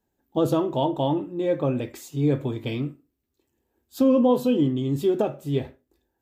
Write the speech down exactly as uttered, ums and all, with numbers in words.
我想講講呢一個歷史嘅背景。蘇東坡雖然年少得志啊，